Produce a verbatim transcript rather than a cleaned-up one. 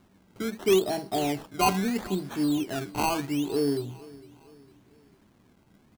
P K M S, W T G, and R D A.